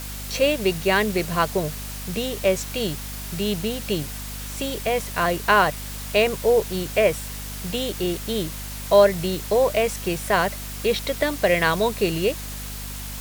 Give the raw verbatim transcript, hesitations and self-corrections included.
छह विज्ञान विभागों D S T, D B T, C S I R, M O E S, D A ई और D O S के साथ इष्टतम परिणामों के लिए